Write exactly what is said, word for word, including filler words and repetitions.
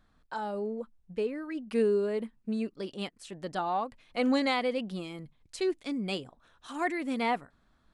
"Oh, very good," mutely answered the dog, and went at it again, tooth and nail, harder than ever.